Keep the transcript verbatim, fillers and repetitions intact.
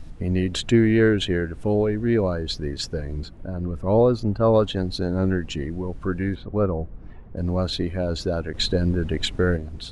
He needs two years here to fully realize these things, and with all his intelligence and energy will produce little unless he has that extended experience.